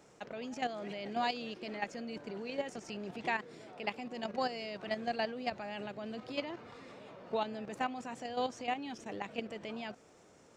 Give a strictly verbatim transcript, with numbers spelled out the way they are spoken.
La provincia donde no hay generación distribuida, eso significa que la gente no puede prender la luz y apagarla cuando quiera. Cuando empezamos hace doce años, la gente tenía